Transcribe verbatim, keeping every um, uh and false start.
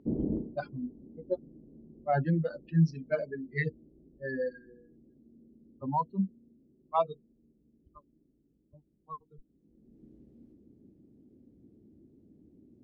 لحمة مفرومة. وبعدين بقى بتنزل بقى بالإيه آه، طماطم. بعد الطماطم